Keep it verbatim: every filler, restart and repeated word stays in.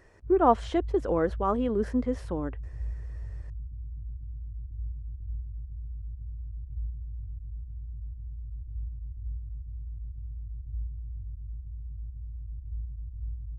Rudolph shipped his oars while he loosened his sword.